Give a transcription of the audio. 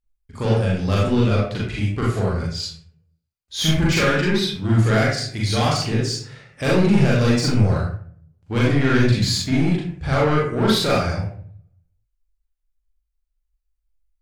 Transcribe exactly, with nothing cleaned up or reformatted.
and level it up to peak performance. Superchargers, roof racks, exhaust kits, L E D headlights, and more. Whether you're into speed, power, or style,